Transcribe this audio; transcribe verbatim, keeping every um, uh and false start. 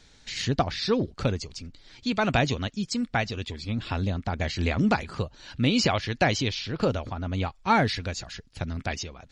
十到十五克的酒精。一般的白酒呢，一斤白酒的酒精含量大概是两百克，每小时代谢十克的话，那么要二十个小时才能代谢完。